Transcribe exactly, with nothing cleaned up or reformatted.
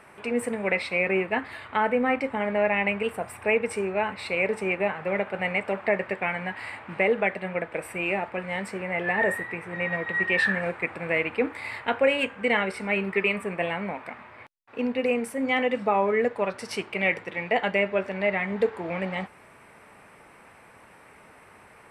ടീംസിനും കൂടെ ഷെയർ ചെയ്യുക. ആദ്യമായിട്ട് കാണുന്നവരാണെങ്കിൽ സബ്സ്ക്രൈബ് ചെയ്യുക, ഷെയർ ചെയ്യുക. അതോടൊപ്പം തന്നെ തൊട്ടടുത്ത് കാണുന്ന ബെൽ ബട്ടണും കൂടെ പ്രസ് ചെയ്യുക. അപ്പോൾ ഞാൻ ചെയ്യുന്ന എല്ലാ റെസിപ്പീസിൻ്റെയും നോട്ടിഫിക്കേഷൻ നിങ്ങൾക്ക് കിട്ടുന്നതായിരിക്കും. അപ്പോൾ ഈ ഇതിനാവശ്യമായ ഇൻഗ്രീഡിയൻസ് എന്തെല്ലാം നോക്കാം. ഇൻഗ്രീഡിയൻസ് ഞാനൊരു ബൗളിൽ കുറച്ച് ചിക്കൻ എടുത്തിട്ടുണ്ട്. അതേപോലെ തന്നെ രണ്ട് കൂണ് ഞാൻ